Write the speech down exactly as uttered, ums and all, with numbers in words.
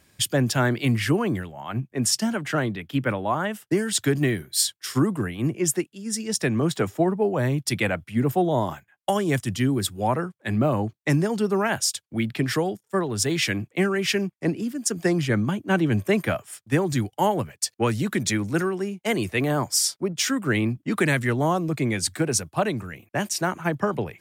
Spend time enjoying your lawn instead of trying to keep it alive? There's good news. TruGreen is the easiest and most affordable way to get a beautiful lawn. All you have to do is water and mow, and they'll do the rest. Weed control, fertilization, aeration, and even some things you might not even think of. They'll do all of it, while you can do literally anything else. With TruGreen, you can have your lawn looking as good as a putting green. That's not hyperbole.